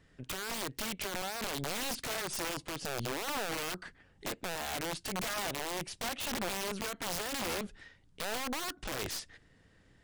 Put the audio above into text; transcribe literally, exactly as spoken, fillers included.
During a teacher not a used car salesperson your work, it matters to God, and He expects you to be His representative in your workplace.